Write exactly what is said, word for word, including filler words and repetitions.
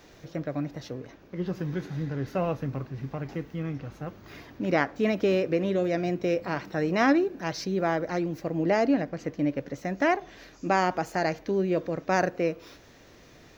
Por ejemplo, con esta lluvia. Aquellas empresas interesadas en participar, ¿qué tienen que hacer? Mira, tiene que venir obviamente hasta DINAVI, allí va, hay un formulario en el cual se tiene que presentar, va a pasar a estudio por parte